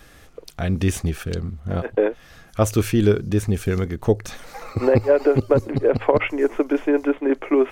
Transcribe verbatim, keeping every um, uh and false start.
Ein Disney-Film, ja. Hast du viele Disney-Filme geguckt? Naja, das, wir erforschen jetzt so ein bisschen Disney Plus.